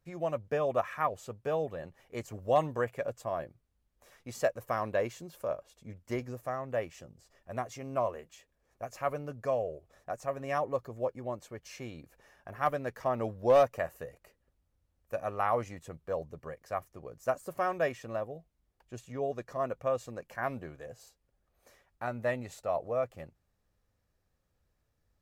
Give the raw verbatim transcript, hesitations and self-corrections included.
If you want to build a house, a building, it's one brick at a time. You set the foundations first. You dig the foundations, and that's your knowledge. That's having the goal. That's having the outlook of what you want to achieve, and having the kind of work ethic that allows you to build the bricks afterwards. That's the foundation level. Just you're the kind of person that can do this. And then you start working.